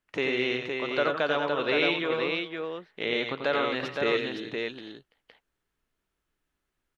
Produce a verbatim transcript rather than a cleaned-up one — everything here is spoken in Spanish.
te, te contaron cada uno de ellos, de ellos eh, contaron este, el, el,